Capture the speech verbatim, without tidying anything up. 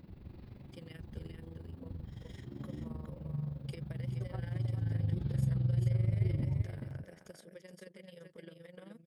tiene harto, tiene harto, digo, como que para esta edad ya están empezando a leer, está súper entretenido, por lo menos